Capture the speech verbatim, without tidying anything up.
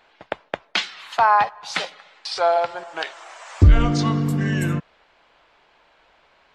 Five, six, seven, eight.